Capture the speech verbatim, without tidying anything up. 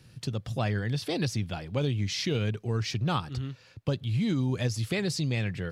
to the player and his fantasy value, whether you should or should not. Mm-hmm. But you, as the fantasy manager,